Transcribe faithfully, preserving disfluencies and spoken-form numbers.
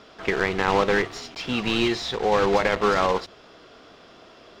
right now, whether it's T Vs or whatever else.